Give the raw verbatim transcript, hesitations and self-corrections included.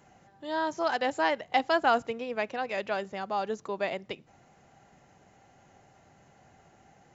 ya so that's why at first I was thinking if I cannot get a job in Singapore I'll just go back and take